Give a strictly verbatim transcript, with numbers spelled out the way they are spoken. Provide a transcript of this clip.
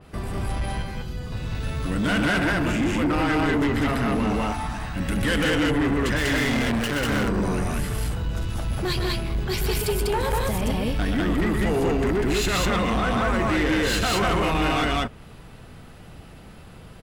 When that happens, you and I will become one, and together we will obtain eternal life. My, my, my fifteenth birthday? Are you looking forward to it? So am I, my dear. So am I.